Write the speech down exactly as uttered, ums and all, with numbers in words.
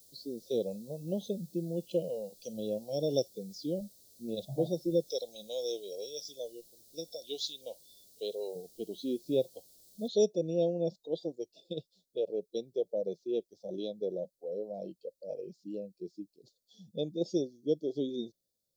sincero, no, no sentí mucho que me llamara la atención. Mi esposa Ajá. sí la terminó de ver, ella sí la vio completa, yo sí no, pero, pero sí es cierto. No sé, tenía unas cosas de que de repente aparecía que salían de la cueva y que aparecían que sí, que entonces yo te soy